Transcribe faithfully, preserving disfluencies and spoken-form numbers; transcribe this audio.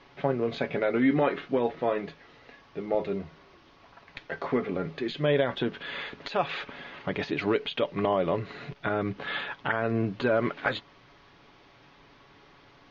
find one second hand, or you might well find the modern equivalent. It's made out of tough, I guess it's ripstop nylon, um, and um, as